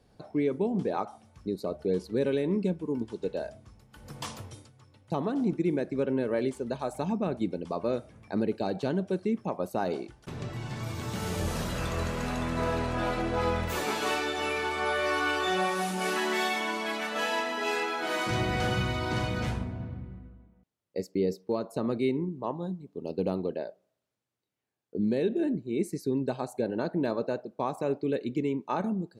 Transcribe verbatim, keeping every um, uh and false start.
ක්‍රිය බෝම්බයක් New south Wales වෙරළෙන් ගැඹුරු මුහුදට. තමන් ඉදිරි මැතිවරණ රැලි සඳහා සහභාගී වන බව ඇමරිකා ජනපති පවසයි. එස් බී එස් පුවත් සමගින් මම නිපුණ දොඩංගොඩ. මෙල්බර්න්හි සිසුන් දහස් ගණනක් නැවතත් පාසල් තුල ඉගෙනීම් ආරම්භ කර